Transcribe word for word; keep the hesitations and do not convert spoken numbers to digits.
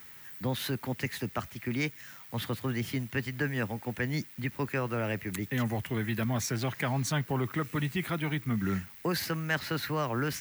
Dans ce contexte particulier, on se retrouve d'ici une petite demi-heure en compagnie du procureur de la République. Et on vous retrouve évidemment à seize heures quarante-cinq pour le Club Politique Radio Rythme Bleu. Au sommaire ce soir, le